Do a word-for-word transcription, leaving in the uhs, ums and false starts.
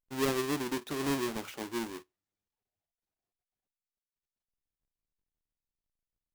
Il lui arrivait de détourner des marchandises.